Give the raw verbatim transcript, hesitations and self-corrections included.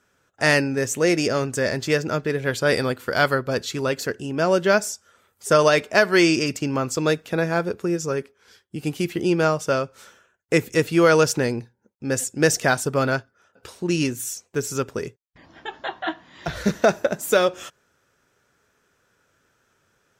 And this lady owns it, and she hasn't updated her site in like forever, but she likes her email address. So like every eighteen months, I'm like, can I have it, please? Like, you can keep your email. So if if you are listening, Miss Miss Casabona, please, this is a plea. So